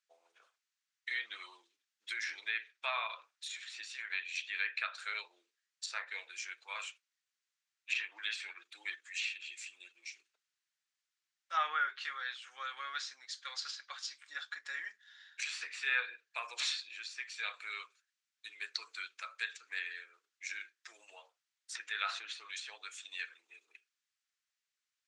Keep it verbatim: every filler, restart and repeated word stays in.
une ou deux journées, pas successives, mais je dirais quatre heures ou cinq heures de jeu, quoi. J'ai roulé sur le tout et puis j'ai fini le jeu. Ah ouais, ok, ouais, je vois, ouais, ouais, c'est une expérience assez particulière que tu as eue. Je sais que c'est, pardon, je sais que c'est un peu une méthode de tapette, mais je, pour moi, c'était la seule solution de finir l'idée.